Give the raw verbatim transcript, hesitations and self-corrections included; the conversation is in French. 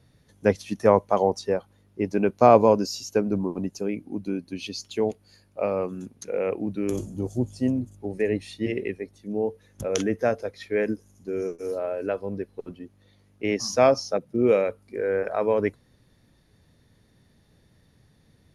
activité en part entière et de ne pas avoir de système de monitoring ou de, de gestion euh, euh, ou de, de routine pour vérifier effectivement euh, l'état actuel de euh, la vente des produits. Et ça, ça peut euh, avoir des